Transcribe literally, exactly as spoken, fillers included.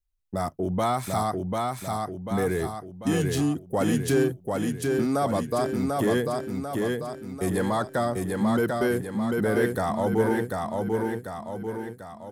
na ụba ha ụba ha mere iji kwalite kwalite nnabata nnabata nke enyemaka enyemaka mere ka ọ bụrụ ka ọ bụrụ ka ọ bụrụ ka